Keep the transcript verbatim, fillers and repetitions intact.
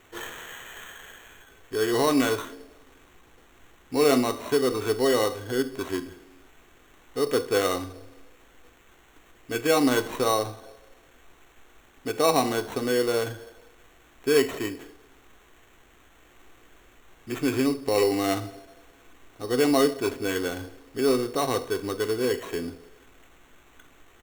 ja Johannes, mõlemad Sebeduse pojad, ütlesid: õpetaja, me teame, et sa, me tahame, et sa meile teeksid, mis me sinult palume. Aga tema ütles neile: mida te tahate, et ma teile teeksin?